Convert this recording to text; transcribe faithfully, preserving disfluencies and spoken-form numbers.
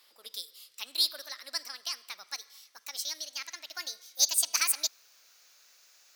కొడుకే తండ్రి కొడుకుల అనుబంధం అంటే అంత గొప్పది. ఒక్క విషయం మీరు జ్ఞాపకం పెట్టుకోండి, ఏకశబ్దః సమ్యక్